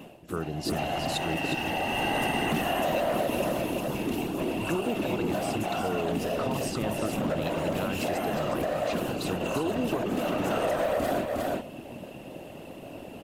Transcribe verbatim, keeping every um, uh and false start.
heard in some of the streets. Global fought against some tolls that cost Sanford money, and the guys just didn't like each other. So Global worked